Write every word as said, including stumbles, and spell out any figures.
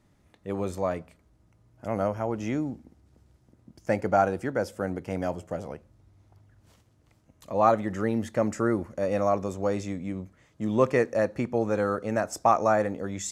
it was like, I don't know, how would you think about it if your best friend became Elvis Presley? A lot of your dreams come true in a lot of those ways. You, you, you look at, at people that are in that spotlight and or you